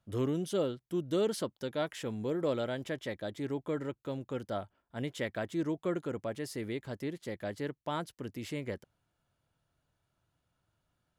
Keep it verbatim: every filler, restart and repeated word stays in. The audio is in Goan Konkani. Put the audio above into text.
धरून चल, तूं दर सप्तकाक शंबर डॉलरांच्या चॅकाची रोकड रक्कम करता, आनी चॅकाची रोकड करपाचे सेवेखातीर चॅकाचेर पांच प्रतिशें घेता.